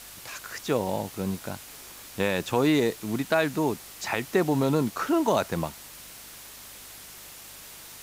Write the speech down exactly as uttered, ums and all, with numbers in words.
다 크죠. 그러니까 예, 저희 애- 우리 딸도 잘 때 보면은 크는 것 같아 막.